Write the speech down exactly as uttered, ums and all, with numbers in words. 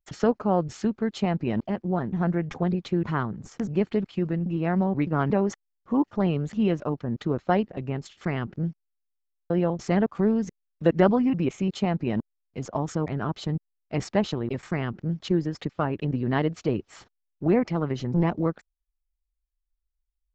The so-called super champion at one hundred twenty-two pounds is gifted Cuban Guillermo Rigondeaux, who claims he is open to a fight against Frampton. Leo Santa Cruz, the W B C champion, is also an option, especially if Frampton chooses to fight in the United States, where television networks